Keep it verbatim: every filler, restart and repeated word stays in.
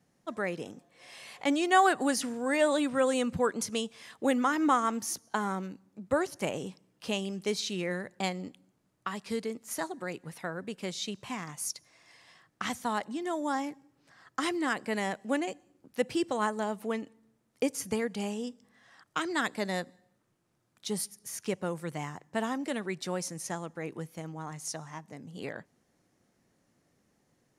celebrating. And you know, it was really, really important to me when my mom's um, birthday came this year and I couldn't celebrate with her because she passed. I thought, you know what? I'm not going to, when it, the people I love, when it's their day, I'm not going to just skip over that, but I'm going to rejoice and celebrate with them while I still have them here.